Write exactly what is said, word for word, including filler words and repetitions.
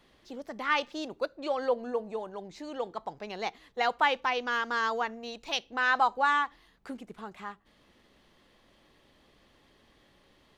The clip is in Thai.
คิดว่าจะได้พี่หนูก็โยนลงลงโยนลงชื่อลงกระป๋องไปงั้นแหละแล้วไปไปมามาวันนี้เทคมาบอกว่าคุณกิติพรคะ